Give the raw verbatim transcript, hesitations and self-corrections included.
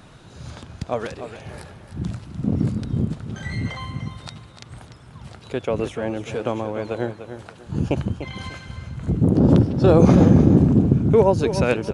Already. Already. Catch all this random shit on my way there. So, who all's excited